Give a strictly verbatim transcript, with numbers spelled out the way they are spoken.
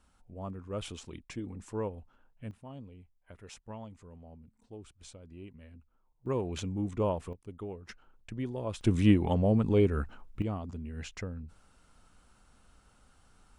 wandered restlessly to and fro, and finally, after sprawling for a moment close beside the ape-man, rose and moved off up the gorge, to be lost to view a moment later beyond the nearest turn.